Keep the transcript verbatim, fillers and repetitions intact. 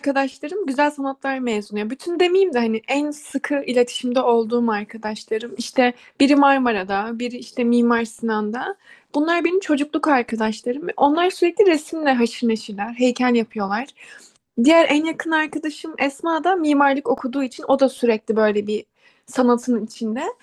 arkadaşlarım güzel sanatlar mezunu. Ya bütün demeyeyim de hani en sıkı iletişimde olduğum arkadaşlarım. İşte biri Marmara'da, biri işte Mimar Sinan'da. Bunlar benim çocukluk arkadaşlarım. Onlar sürekli resimle haşır neşirler, heykel yapıyorlar. Diğer en yakın arkadaşım Esma da mimarlık okuduğu için o da sürekli böyle bir sanatın içinde.